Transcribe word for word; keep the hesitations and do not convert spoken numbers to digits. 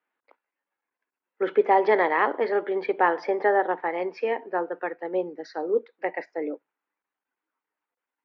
L'Hospital General és el principal centre de referència del Departament de Salut de Castelló.